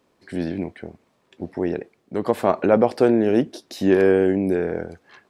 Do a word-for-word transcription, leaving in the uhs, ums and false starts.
exclusive, donc euh, vous pouvez y aller. Donc enfin, la Burton Lyric, qui est une des